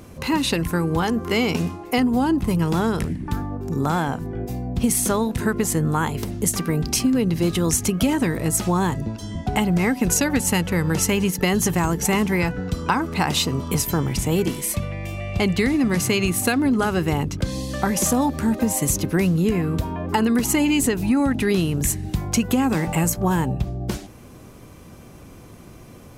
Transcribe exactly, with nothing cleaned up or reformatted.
Passion for one thing and one thing alone, love. His sole purpose in life is to bring two individuals together as one. At American Service Center and Mercedes-Benz of Alexandria, our passion is for Mercedes. And during the Mercedes Summer Love Event, our sole purpose is to bring you and the Mercedes of your dreams together as one.